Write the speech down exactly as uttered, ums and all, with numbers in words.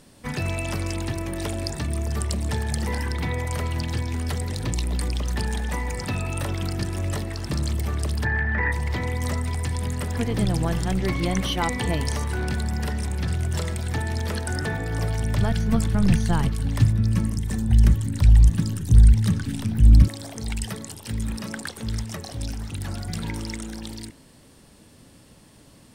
Put it in a one hundred yen shop case. Let's look from the side.